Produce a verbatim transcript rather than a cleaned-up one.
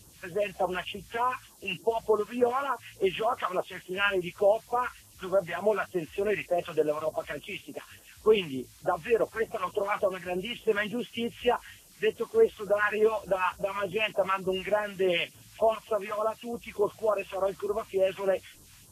presenta una città, un popolo viola e gioca una semifinale di Coppa dove abbiamo l'attenzione, ripeto, dell'Europa calcistica. Quindi davvero questa l'ho trovata una grandissima ingiustizia. Detto questo, Dario, da, da Magenta mando un grande forza viola a tutti, col cuore sarò in Curva Fiesole